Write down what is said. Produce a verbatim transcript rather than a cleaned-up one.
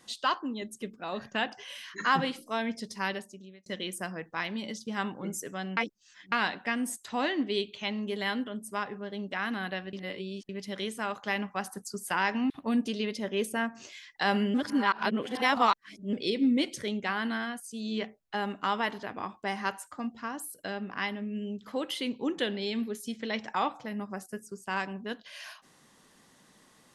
Starten jetzt gebraucht hat. Aber ich freue mich total, dass die liebe Theresa heute bei mir ist. Wir haben uns über einen ja, ganz tollen Weg kennengelernt, und zwar über Ringana. Da wird die liebe Theresa auch gleich noch was dazu sagen. Und die liebe Theresa ähm, war eben mit Ringana. Sie ähm, arbeitet aber auch bei Herzkompass, ähm, einem Coaching-Unternehmen, wo sie vielleicht auch gleich noch was dazu sagen wird.